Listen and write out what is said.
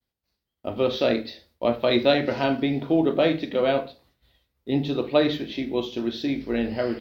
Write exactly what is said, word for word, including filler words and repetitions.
And verse eight, by faith Abraham, being called, obeyed to go out into the place which he was to receive for an inheritance,